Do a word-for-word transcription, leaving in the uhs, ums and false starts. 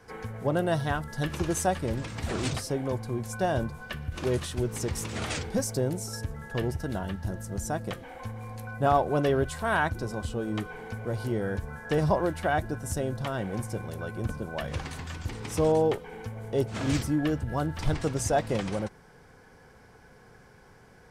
one and a half tenths of a second for each signal to extend, which with six pistons totals to nine tenths of a second. Now, when they retract, as I'll show you right here, they all retract at the same time instantly, like instant wire. So it leaves you with one tenth of a second when a